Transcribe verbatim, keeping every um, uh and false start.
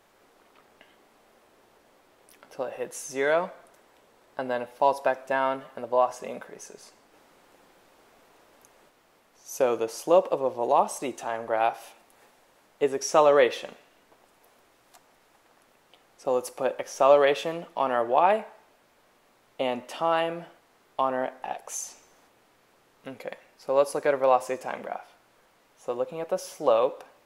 until it hits zero, and then it falls back down and the velocity increases. So the slope of a velocity time graph is acceleration. So let's put acceleration on our y and time on our x. Okay, so let's look at a velocity time graph. So looking at the slope,